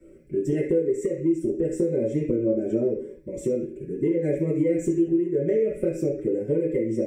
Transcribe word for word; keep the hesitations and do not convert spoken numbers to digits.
Le directeur des services aux personnes âgées et pas majeurs mentionne que le déménagement d'hier s'est déroulé de meilleure façon que la relocalisation.